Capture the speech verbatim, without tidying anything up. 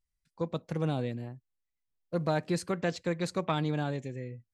को पत्थर बना देना है और बाकी उसको टच करके उसको पानी बना देते थे।